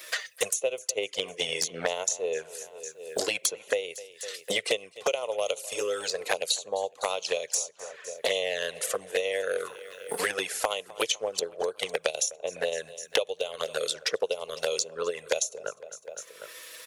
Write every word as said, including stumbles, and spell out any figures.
Instead of taking these massive leaps of faith, you can put out a lot of feelers and kind of small projects, and from there really find which ones are working the best, and then double down on those or triple down on those and really invest in them.